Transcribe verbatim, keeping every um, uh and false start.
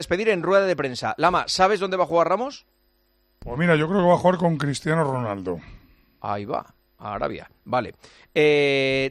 despedir en rueda de prensa. Lama, ¿sabes dónde va a jugar Ramos? Pues mira, yo creo que va a jugar con Cristiano Ronaldo. Ahí va, a Arabia. Vale. Eh,